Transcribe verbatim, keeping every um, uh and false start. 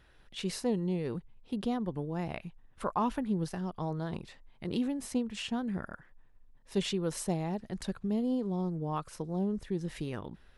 She soon knew he gambled away, for often he was out all night, and even seemed to shun her. So she was sad and took many long walks alone through the field.